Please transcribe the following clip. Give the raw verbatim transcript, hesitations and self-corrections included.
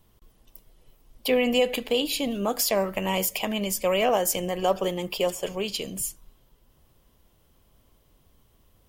During the occupation, Muxtar organized communist guerrillas in the Lublin and Kielce regions.